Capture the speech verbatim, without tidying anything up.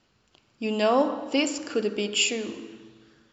You know, this could be true.